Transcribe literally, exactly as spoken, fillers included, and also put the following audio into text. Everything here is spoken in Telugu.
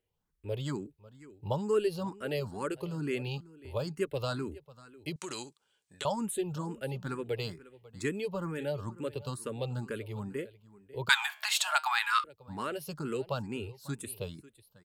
మరియు మంగోలిజం అనే వాడుకలో లేని వైద్య పదాలు ఇప్పుడు డౌన్ సిండ్రోమ్ అని పిలువబడే జన్యుపరమైన రుగ్మతతో సంబంధం కలిగి ఉండే ఒక నిర్దిష్ట రకమైన మానసిక లోపాన్ని సూచిస్తాయి.